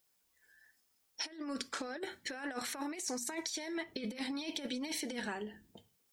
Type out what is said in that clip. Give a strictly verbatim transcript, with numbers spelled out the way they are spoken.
Helmut Kohl peut alors former son cinquième et dernier cabinet fédéral.